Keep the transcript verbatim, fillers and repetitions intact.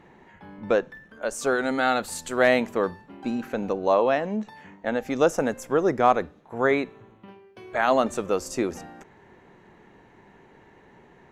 but a certain amount of strength or beef in the low end. And if you listen, it's really got a great balance of those two.